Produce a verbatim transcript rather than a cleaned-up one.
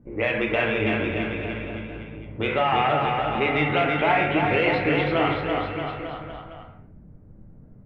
They began living because they did not try to praise Krishna.